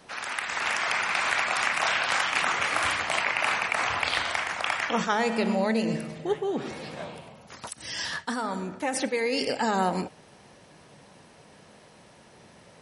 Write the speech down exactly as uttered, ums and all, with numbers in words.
Well, hi, good morning. Woo-hoo. Um, Pastor Barry, um,